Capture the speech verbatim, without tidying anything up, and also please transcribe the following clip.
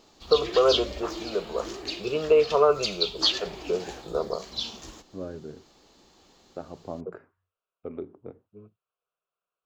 Ustalık bana depresyonla bular. Green Day falan dinliyordum tabii ki öncesinde ama. Vay be. Daha punk ağırlıklı.